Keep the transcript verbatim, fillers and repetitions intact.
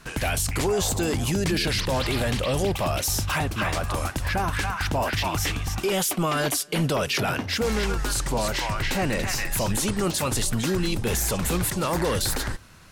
Das größte jüdische Sportevent Europas. Halbmarathon, Schach, Sportschießen. Erstmals in Deutschland. Schwimmen, Squash, Tennis. Vom siebenundzwanzigsten Juli bis zum fünften August.